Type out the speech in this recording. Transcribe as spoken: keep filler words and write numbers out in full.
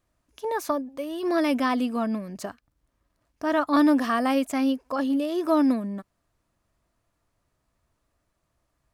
किन सधैँ मलाई गाली गर्नुहुन्छ तर अनघालाई चाहिँ कहिल्यै गर्नुहुन्न?